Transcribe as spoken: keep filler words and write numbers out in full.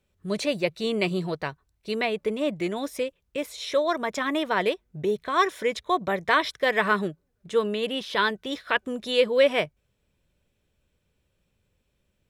मुझे यकीन नहीं होता कि मैं इतने दिनों से इस शोर मचाने वाले बेकार फ्रिज को बर्दाश्त कर रहा हूँ जो मेरी शांति खत्म किए हुए है!